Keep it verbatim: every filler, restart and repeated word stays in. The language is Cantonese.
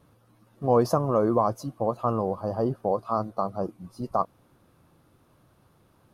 外甥女話知火炭路係喺火炭但係唔知搭